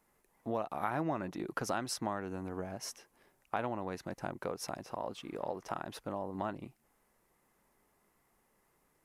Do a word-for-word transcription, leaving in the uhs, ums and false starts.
what I want to do, because I'm smarter than the rest. I don't want to waste my time, go to Scientology all the time, spend all the money.